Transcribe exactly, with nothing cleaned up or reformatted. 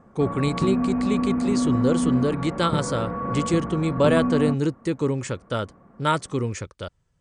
कोंकणींतलीं कितलीं कितलीं सुंदर सुंदर गितां आसा जिचेर तुमी बऱ्या तरेन नृत्य करूंक शकतात, नाच करूंक शकतात.